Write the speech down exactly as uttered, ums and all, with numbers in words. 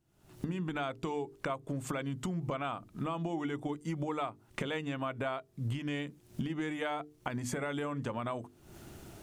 min bɛna to ka kunfilanitun bana n'an b'o wele ko Ebola kɛlɛ ɲɛma da Guinée, Liberia ani Sierra Leone jamanaw.